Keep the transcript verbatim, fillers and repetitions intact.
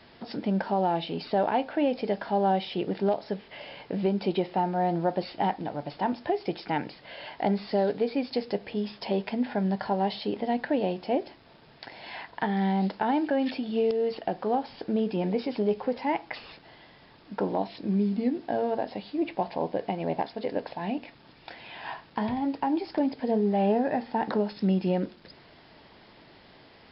something collagey, so I created a collage sheet with lots of vintage ephemera and rubber, uh, not rubber stamps, postage stamps. And so this is just a piece taken from the collage sheet that I created. And I'm going to use a gloss medium. This is Liquitex gloss medium. Oh, that's a huge bottle, but anyway, that's what it looks like. And I'm just going to put a layer of that gloss medium